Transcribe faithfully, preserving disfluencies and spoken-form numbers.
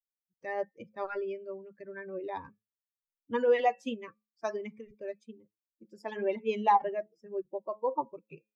Estaba, estaba leyendo uno que era una novela, una novela china, o sea, de una escritora china. Entonces la novela es bien larga, entonces voy poco a poco porque